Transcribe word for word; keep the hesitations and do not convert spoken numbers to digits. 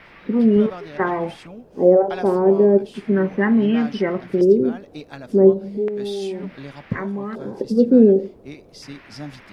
destruir e tal. Aí ela fala de financiamento que ela fez, mas tipo, a mãe, tipo assim,